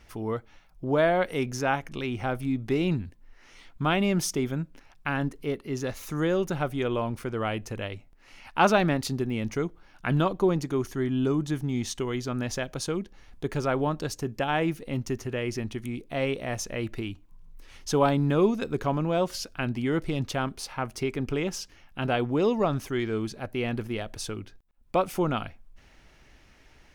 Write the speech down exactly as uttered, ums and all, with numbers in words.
for Where Exactly Have You Been? My name's Stephen, and it is a thrill to have you along for the ride today. As I mentioned in the intro, I'm not going to go through loads of news stories on this episode because I want us to dive into today's interview ASAP. So I know that the Commonwealths and the European Champs have taken place, and I will run through those at the end of the episode. But for now,